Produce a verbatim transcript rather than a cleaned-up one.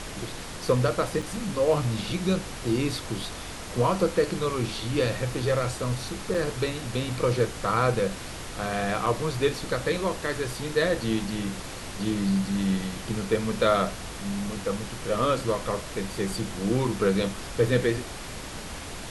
São datacenters enormes, gigantescos, com alta tecnologia, refrigeração super bem, bem projetada. É, alguns deles ficam até em locais assim, né, de, de, de, de que não tem muita, muita, muito trânsito, local que tem que ser seguro, por exemplo. Por exemplo,